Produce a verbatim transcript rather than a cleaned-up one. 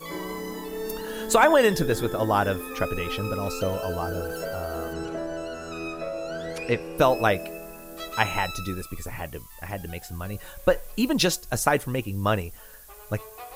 So I went into this with a lot of trepidation, but also a lot of, um, it felt like I had to do this because I had to, I had to make some money. But even just aside from making money, like